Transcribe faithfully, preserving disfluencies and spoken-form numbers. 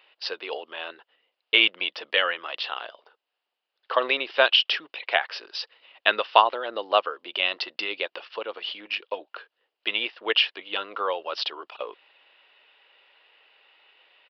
said the old man. "Aid me to bury my child." Carlini fetched two pickaxes, and the father and the lover began to dig at the foot of a huge oak, beneath which the young girl was to repose.